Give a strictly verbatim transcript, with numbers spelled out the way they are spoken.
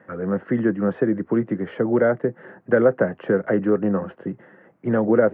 ma è figlio di una serie di politiche sciagurate dalla Thatcher ai giorni nostri, inaugurate